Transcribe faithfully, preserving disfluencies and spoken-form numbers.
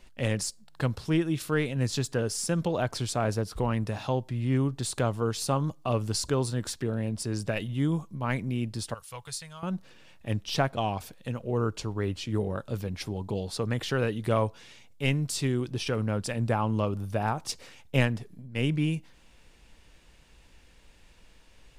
and it's completely free, and it's just a simple exercise that's going to help you discover some of the skills and experiences that you might need to start focusing on and check off in order to reach your eventual goal. So make sure that you go into the show notes and download that, and maybe